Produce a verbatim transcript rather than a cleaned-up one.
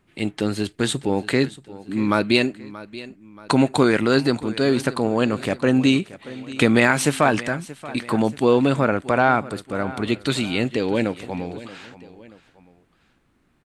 Entonces, pues supongo que más bien como cogerlo desde un punto de vista como, bueno, ¿qué aprendí? ¿Qué me hace falta? ¿Y cómo puedo mejorar para, pues, para un proyecto siguiente? O bueno, como